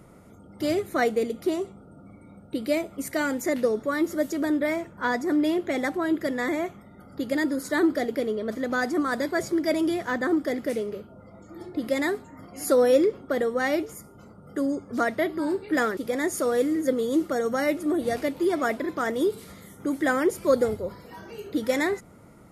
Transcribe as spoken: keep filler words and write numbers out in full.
के फायदे लिखें। ठीक है, इसका आंसर दो पॉइंट्स बच्चे बन रहा है। आज हमने पहला पॉइंट करना है, ठीक है ना, दूसरा हम कल करेंगे। मतलब आज हम आधा क्वेश्चन करेंगे, आधा हम कल करेंगे, ठीक है ना। Soil provides to water to plant, ठीक है ना। सोइल जमीन, प्रोवाइड्स मुहैया करती है, वाटर पानी, टू प्लांट्स पौधों को, ठीक है ना।